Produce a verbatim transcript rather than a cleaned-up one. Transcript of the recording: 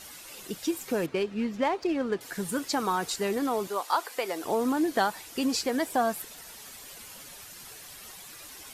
İkizköy'de yüzlerce yıllık kızılçam ağaçlarının olduğu Akbelen Ormanı da genişleme sahası